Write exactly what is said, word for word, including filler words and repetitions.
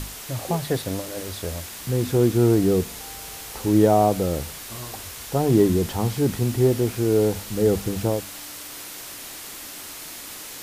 那画些什么呢？那时候那时候就是有涂鸦的，当然也也尝试拼贴，都是没有焚烧。